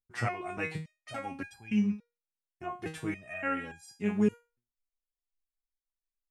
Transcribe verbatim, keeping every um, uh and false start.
travel, and they can travel between, you know, between areas, you know, with